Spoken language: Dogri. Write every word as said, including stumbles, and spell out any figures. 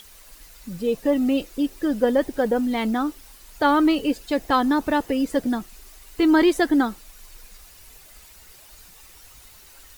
जेकर में इक गलत कदम लैन्नां तां में इस चट्टाना परा पेई सकनां ते मरी सकनां।